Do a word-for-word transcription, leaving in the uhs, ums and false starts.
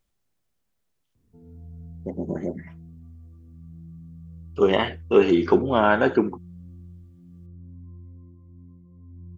Tôi á, tôi thì cũng ờ, nói chung